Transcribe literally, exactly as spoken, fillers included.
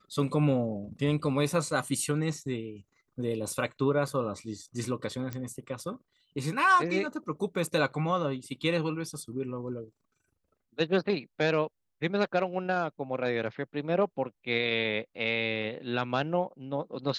son como, tienen como esas aficiones de, de las fracturas o las dis- dislocaciones en este caso. Y dicen, ah, Sí, ok, sí, no te preocupes, te la acomodo. Y si quieres, vuelves a subir luego, luego. de hecho sí, pero sí me sacaron una como radiografía primero porque eh, la mano no, no